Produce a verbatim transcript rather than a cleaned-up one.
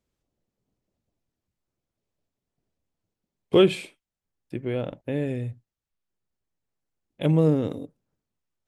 Pois, tipo, é, é é uma.